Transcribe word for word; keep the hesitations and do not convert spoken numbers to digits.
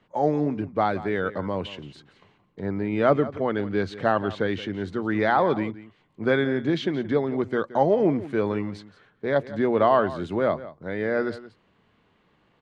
owned by their emotions. And the other point in this conversation is the reality that in addition to dealing with their own feelings, they have to deal with ours as well. Now, yeah, this,